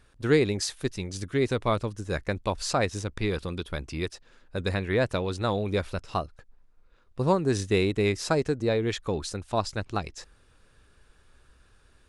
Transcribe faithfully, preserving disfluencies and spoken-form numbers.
The railings, fittings, the greater part of the deck and top sides disappeared on the twentieth, and the Henrietta was now only a flat hulk. But on this day they sighted the Irish coast and Fastnet Light.